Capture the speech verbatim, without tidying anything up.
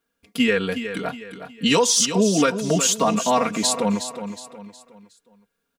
kiellettyä. Jos kuulet mustan arkiston,